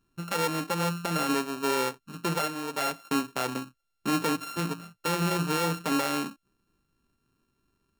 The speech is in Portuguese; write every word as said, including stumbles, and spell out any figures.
Eu ficaria muito emocionada de ver, de pisar num lugar assim, sabe? Muito antigo. Os museus também.